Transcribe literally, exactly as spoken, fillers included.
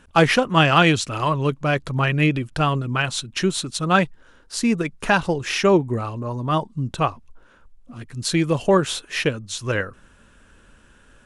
I shut my eyes now and look back to my native town in Massachusetts, and I see the cattle showground on the mountain top. I can see the horse sheds there.